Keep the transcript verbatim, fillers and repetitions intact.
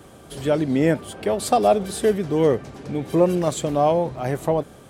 de alimentos, que é o salário do servidor. No Plano Nacional, a reforma